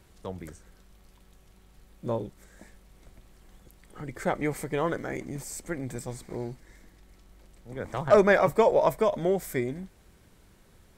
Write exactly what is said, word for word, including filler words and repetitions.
Zombies. Lol. Holy crap, you're freaking on it, mate. You're sprinting to this hospital. I'm gonna die. Oh, mate, I've got what? I've got morphine.